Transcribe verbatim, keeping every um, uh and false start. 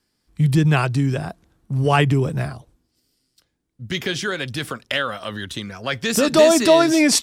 You did not do that. Why do it now? Because you're in a different era of your team now. Like this, the, the, this only, is, the only thing is